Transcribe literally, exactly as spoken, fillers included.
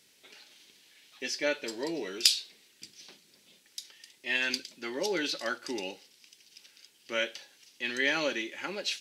it's got the rollers, and the rollers are cool, but in reality, how much